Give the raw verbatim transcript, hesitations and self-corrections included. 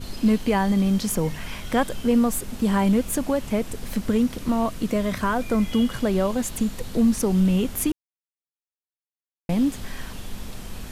Nicht bei allen Menschen so. Gerade wenn man es zu Hause nicht so gut hat, verbringt man in dieser kalten und dunklen Jahreszeit umso mehr Zeit.